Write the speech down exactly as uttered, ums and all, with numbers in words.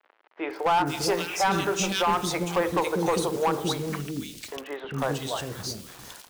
These last ten chapters of John take place over the course of one week in Jesus Christ's life.